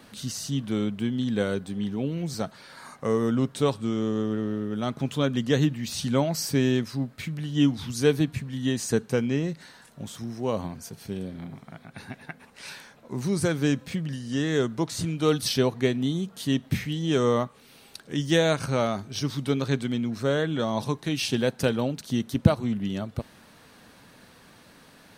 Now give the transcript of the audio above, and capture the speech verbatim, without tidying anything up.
Ici, de deux mille à deux mille onze, euh, l'auteur de l'incontournable Les Guerriers du Silence, et vous publiez, ou vous avez publié cette année, on se vous voit, hein, ça fait... vous avez publié Boxing Dolls chez Organique, et puis euh, hier, je vous donnerai de mes nouvelles, un recueil chez La Talente qui est, qui est paru, lui, hein,